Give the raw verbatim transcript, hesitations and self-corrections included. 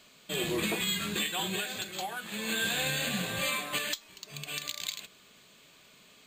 You don't listen for it?